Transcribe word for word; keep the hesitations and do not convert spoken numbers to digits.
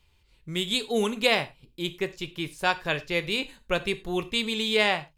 मिगी हून गै इक चकित्सा खर्चे दी प्रतिपूर्ति मिली ऐ।